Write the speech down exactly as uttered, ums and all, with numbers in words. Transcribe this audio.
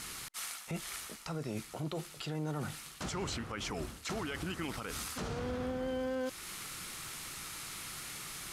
え、食べていい？本当嫌いにならない？超心配性超焼肉のタレ。